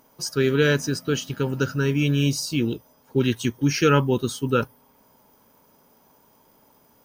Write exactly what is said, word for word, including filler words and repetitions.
Господство является источником вдохновения и силы в ходе текущей работы Суда.